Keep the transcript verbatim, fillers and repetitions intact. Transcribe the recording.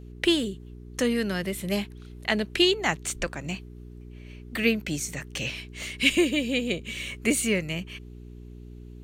P というのはですね、あのピーナッツとかね、グリーンピースだっけですよね。